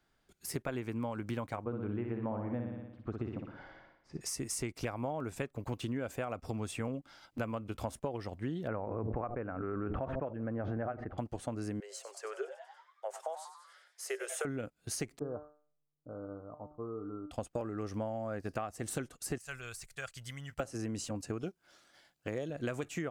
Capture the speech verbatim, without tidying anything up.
c'est pas l'événement, le bilan carbone de l'événement en lui-même qui pose question. C'est, c'est, c'est clairement le fait qu'on continue à faire la promotion d'un mode de transport aujourd'hui. Alors, pour rappel, hein, le, le transport, d'une manière générale, c'est trente pour cent des émissions de C O deux. En France, c'est le seul secteur, euh, entre le transport, le logement, et cetera, c'est le seul, c'est le seul secteur qui diminue pas ses émissions de C O deux réelles. La voiture